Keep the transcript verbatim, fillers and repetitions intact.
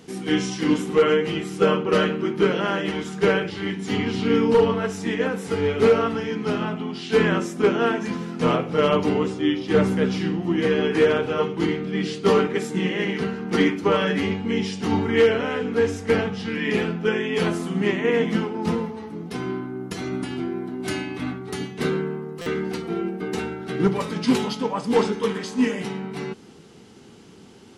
Если с чувствами собрать пытаюсь, как же тяжело на сердце, раны на душе оставить. Оттого сейчас хочу я рядом быть лишь только с нею, притворить мечту в реальность, как же это я сумею. Любовь — ты чувство, что возможно только с ней.